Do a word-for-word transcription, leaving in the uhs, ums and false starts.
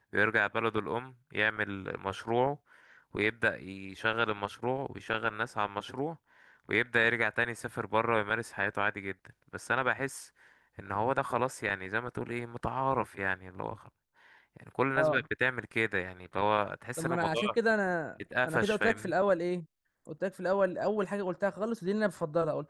ويرجع بلده الأم يعمل مشروعه، ويبدأ يشغل المشروع ويشغل ناس على المشروع، ويبدأ يرجع تاني يسافر بره ويمارس حياته عادي جدا. بس أنا بحس إن هو ده خلاص، يعني زي ما تقول ايه، متعارف، يعني اللي هو خلاص، يعني كل الناس بقت اه. بتعمل كده، يعني اللي هو طب تحس إن ما انا عشان الموضوع كده انا انا كده اتقفش، قلت لك في فاهمني؟ الاول ايه، قلت لك في الاول اول حاجه قلتها خالص ودي اللي انا بفضلها.